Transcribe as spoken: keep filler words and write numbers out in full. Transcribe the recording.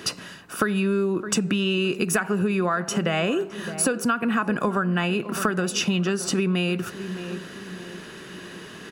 for you to be exactly who you are today. So it's not going to happen overnight for those changes to be made